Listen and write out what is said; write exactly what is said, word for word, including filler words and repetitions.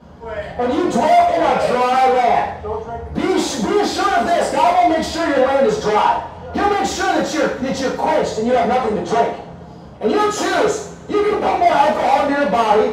And you dwell in a dry land. Be, be assured of this. God will make sure your land is dry. He'll make sure that you're, that you're quenched and you have nothing to drink. And you choose. You can put more alcohol into your body.